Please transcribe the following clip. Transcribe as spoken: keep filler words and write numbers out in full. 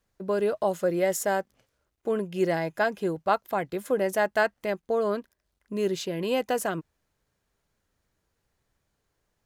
बऱ्यो ऑफरी आसात, पूण गिरायकां घेवपाक फाटींफुडें जातात तें पळोवन निरशेणी येता सामकी.